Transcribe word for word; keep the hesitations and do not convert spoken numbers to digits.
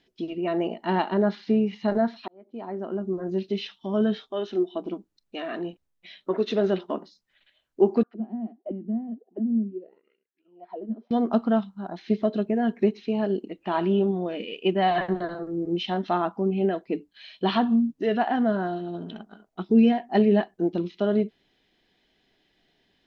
كتير يعني. آه، انا في سنه في حياتي عايزه اقول لك ما نزلتش خالص خالص المحاضرات يعني، ما كنتش بنزل خالص. وكنت بقى ده ده من اللي اللي خلاني اصلا اكره في فتره كده كرهت فيها التعليم، وايه ده انا مش هينفع اكون هنا وكده. لحد بقى ما اخويا قال لي لا انت المفترض